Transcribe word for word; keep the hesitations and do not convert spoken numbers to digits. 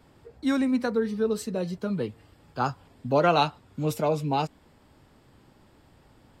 E o limitador de velocidade também, tá? Bora lá mostrar os máximos.